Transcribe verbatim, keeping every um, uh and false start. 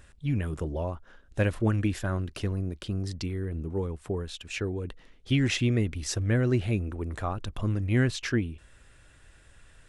You know the law, that if one be found killing the king's deer in the royal forest of Sherwood, he or she may be summarily hanged when caught upon the nearest tree.